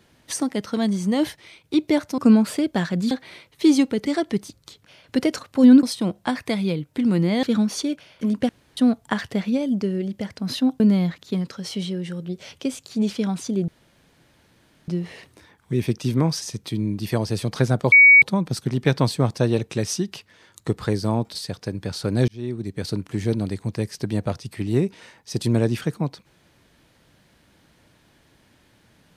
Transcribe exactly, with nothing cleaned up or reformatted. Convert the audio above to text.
cent quatre-vingt-dix-neuf, hypertension. Commencer par dire physiothérapeutique. Peut-être pourrions-nous tension artérielle pulmonaire différencier l'hypertension artérielle de l'hypertension pulmonaire, qui est notre sujet aujourd'hui. Qu'est-ce qui différencie les deux ? Oui, effectivement, c'est une différenciation très importante parce que l'hypertension artérielle classique, que présentent certaines personnes âgées ou des personnes plus jeunes dans des contextes bien particuliers, c'est une maladie fréquente.